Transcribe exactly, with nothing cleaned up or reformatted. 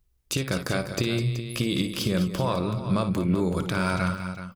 tye ka kati ki i kin pol ma bulu otara.